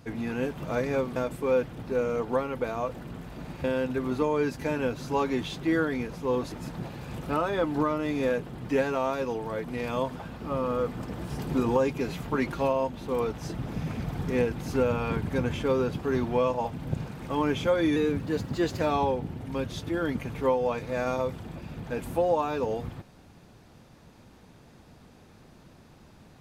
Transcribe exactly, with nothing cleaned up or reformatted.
unit. I have a foot uh, runabout, and it was always kind of sluggish steering at slow speeds. Now I am running at dead idle right now. Uh, the lake is pretty calm, so it's it's uh, going to show this pretty well. I want to show you just just how much steering control I have at full idle.